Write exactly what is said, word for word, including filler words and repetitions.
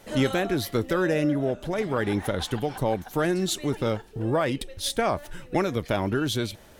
The event is the third annual playwriting festival called Friends with the Right Stuff. One of the founders is